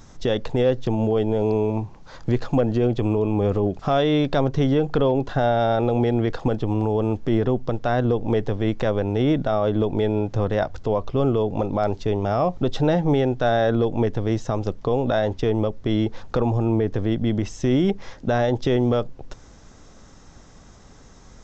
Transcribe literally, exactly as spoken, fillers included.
chạy kia chùm mùi nâng việc mình dương chùm nôn mười rụp hay cảm thấy dương krong thà nâng miền việc mình chùm nôn pi rụp bàn tay lục metavi cavani đòi lục miền thổ đẹpตัวluôn lục mình bàn chơi máu được cho nên miền tại lục metavi sam sực công đại chơi mực piក្រុមហ៊ុន metavi bê bê xê đại chơi mực